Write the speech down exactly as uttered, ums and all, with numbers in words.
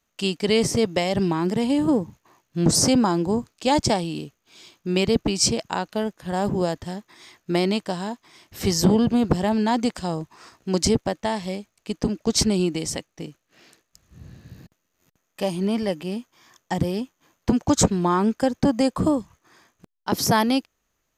केकरे से बैर मांग रहे हो? मुझसे मांगो, क्या चाहिए? मेरे पीछे आकर खड़ा हुआ था। मैंने कहा, फिजूल में भरम ना दिखाओ, मुझे पता है कि तुम कुछ नहीं दे सकते। कहने लगे, अरे तुम कुछ मांग कर तो देखो। अफसाने